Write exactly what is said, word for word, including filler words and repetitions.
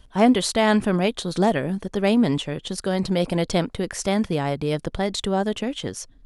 I understand from Rachel's letter that the Raymond Church is going to make an attempt to extend the idea of the pledge to other churches.